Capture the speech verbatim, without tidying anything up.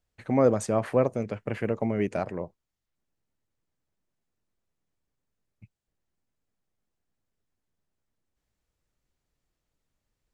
Es como demasiado fuerte, entonces prefiero como evitarlo.